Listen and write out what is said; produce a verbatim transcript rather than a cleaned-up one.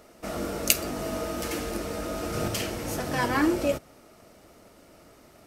Sekarang kita